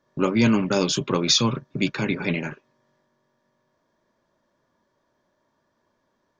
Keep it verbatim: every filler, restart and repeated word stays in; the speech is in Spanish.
Lo había nombrado su provisor y vicario general.